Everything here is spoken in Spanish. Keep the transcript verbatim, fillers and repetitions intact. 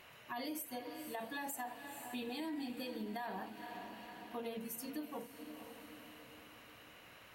Al este, la plaza primeramente lindaba con el distrito portuario.